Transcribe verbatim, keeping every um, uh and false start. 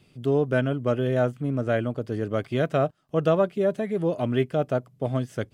दो बैनुल बरएआज़मी मिसाइलों का तजर्बा किया था और दावा किया था कि वो अमेरिका तक पहुंच सकती